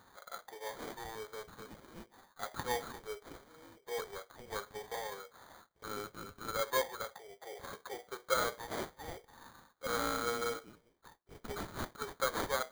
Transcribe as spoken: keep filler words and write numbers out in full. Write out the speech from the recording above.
pour info notre vie. Après on fait notre vie, bon et après il y a le moment euh, de, de, de la mort là qu'on qu'on qu'on peut pas aborder. Euh, qu'est-ce qui peut parfois